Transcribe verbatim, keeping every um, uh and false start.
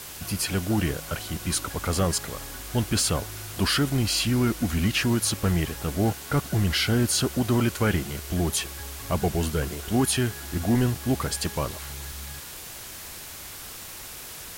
святителя Гурия, архиепископа Казанского. Он писал: «Душевные силы увеличиваются по мере того, как уменьшается удовлетворение плоти». Об обуздании плоти игумен Лука Степанов.